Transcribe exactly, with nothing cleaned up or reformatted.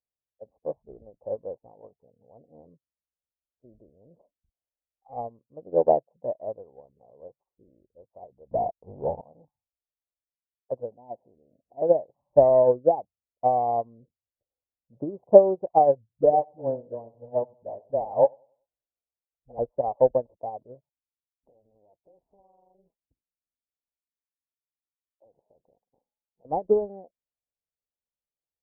especially when the tablet's not working. one M, two beans. Um, let me go back to the other one though. Let's see if I did that wrong. Okay, now it's reading. Okay, so yeah, um, these codes are definitely going to help you guys out. I saw a whole bunch of badges. Then we got this one. Wait a second. Am I doing it?